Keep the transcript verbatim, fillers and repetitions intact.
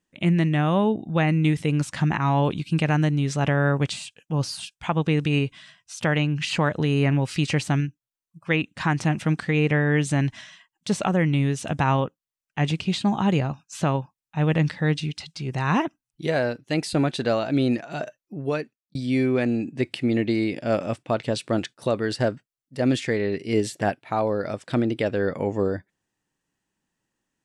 in the know when new things come out. You can get on the newsletter, which will probably be starting shortly, and will feature some great content from creators and just other news about educational audio. So I would encourage you to do that. Yeah. Thanks so much, Adela. I mean, uh, what you and the community uh, of Podcast Brunch Clubbers have demonstrated is that power of coming together over